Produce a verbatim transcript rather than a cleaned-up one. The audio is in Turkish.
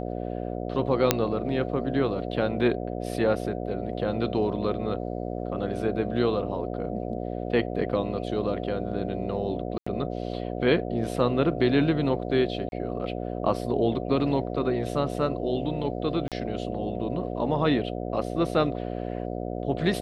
propagandalarını yapabiliyorlar. Kendi siyasetlerini, kendi doğrularını kanalize edebiliyorlar halka. Tek tek anlatıyorlar kendilerinin ne olduklarını ve insanları belirli bir noktaya çekiyorlar. Aslında oldukları noktada, insan sen olduğun noktada düşünüyorsun olduğunu ama hayır. Aslında sen popülist